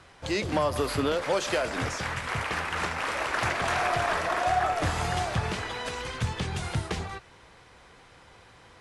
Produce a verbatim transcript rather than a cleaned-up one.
İlk mağazasına hoş geldiniz.